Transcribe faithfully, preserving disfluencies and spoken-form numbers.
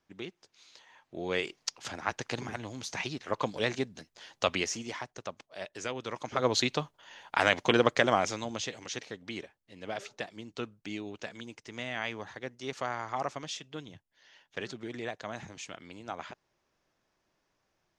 البيت. و فانا قعدت اتكلم معاه ان هو مستحيل، رقم قليل جدا. طب يا سيدي حتى طب زود الرقم حاجه بسيطه. انا كل ده بتكلم على اساس ان هم شركه كبيره، ان بقى في تامين طبي وتامين اجتماعي والحاجات دي، فهعرف امشي الدنيا. فلقيته بيقول لي لا كمان احنا مش مأمنين على حد